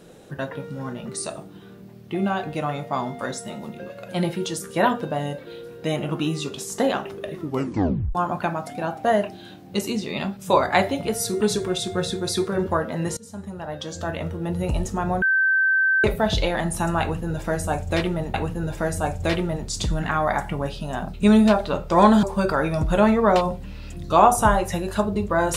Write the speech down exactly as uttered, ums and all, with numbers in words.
productive morning. So do not get on your phone first thing when you wake up. And if you just get out the bed, then it'll be easier to stay out the bed. If you wake up, alarm, okay, I'm about to get out the bed, it's easier, you know? Four, I think it's super, super, super, super, super important, and this is something that I just started implementing into my morning. Get fresh air and sunlight within the first like thirty minutes, within the first like thirty minutes to an hour after waking up. Even if you have to throw on a quick or even put on your robe, go outside, take a couple deep breaths,